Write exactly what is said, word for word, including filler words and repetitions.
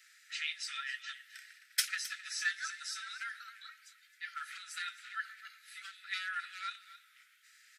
chainsaw engine, piston descends in the cylinder, it reveals that port, fuel, air, and oil.